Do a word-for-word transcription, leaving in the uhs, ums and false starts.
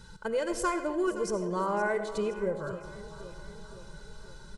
On the other side of the wood was a large, deep river.